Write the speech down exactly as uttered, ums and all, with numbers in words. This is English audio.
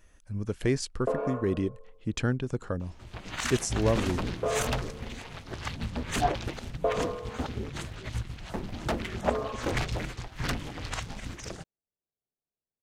and with a face perfectly radiant, he turned to the colonel. "It's lovely."